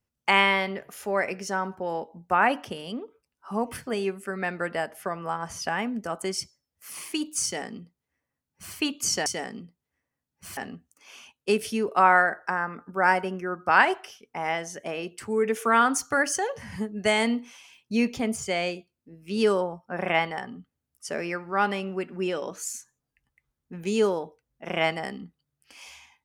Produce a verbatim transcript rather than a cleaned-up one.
And for example, biking, hopefully you've remembered that from last time, dat is fietsen. Fietsen. Fietsen. If you are um, riding your bike as a Tour de France person, then you can say wielrennen. So you're running with wheels. Wielrennen.